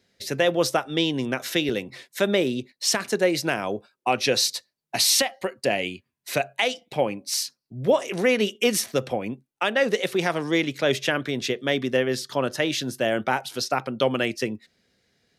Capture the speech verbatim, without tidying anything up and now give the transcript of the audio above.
So there was that meaning, that feeling. For me, Saturdays now are just a separate day for eight points. What really is the point? I know that if we have a really close championship, maybe there is connotations there and perhaps Verstappen dominating